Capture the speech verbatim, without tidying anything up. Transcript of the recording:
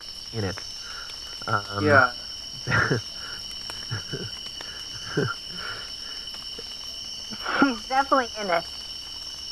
in it. Um, yeah. He's definitely in it.